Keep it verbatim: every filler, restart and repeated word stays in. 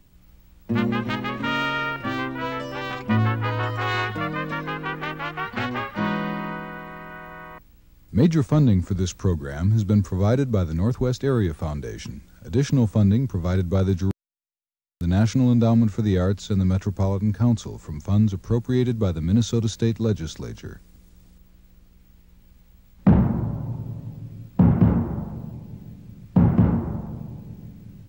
Major funding for this program has been provided by the Northwest Area Foundation. Additional funding provided by the Jerusalem, the National Endowment for the Arts, and the Metropolitan Council from funds appropriated by the Minnesota State Legislature.